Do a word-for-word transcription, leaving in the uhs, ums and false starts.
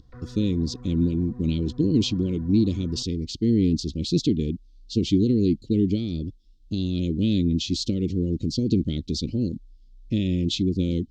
things. And when, when I was born, she wanted me to have the same experience as my sister did. So she literally quit her job uh, at Wang, and she started her own consulting practice at home. And she was a